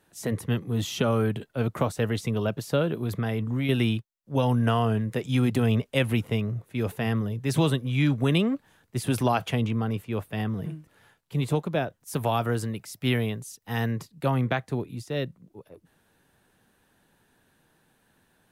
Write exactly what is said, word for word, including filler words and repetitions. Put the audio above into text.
sentiment was showed across every single episode. It was made really well known that you were doing everything for your family. This wasn't you winning. This was life-changing money for your family. Mm. Can you talk about Survivor as an experience and going back to what you said?